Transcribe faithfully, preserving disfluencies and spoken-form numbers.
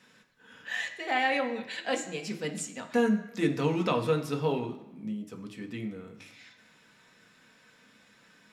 这还要用二十年去分析呢。但点头如捣蒜之后，你怎么决定呢？